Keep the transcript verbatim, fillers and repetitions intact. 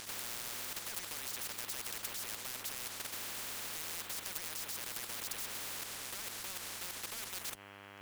everybody's different. They'll take it across the Atlantic. It's every, as I said, everyone's different. Right, well, the, the moment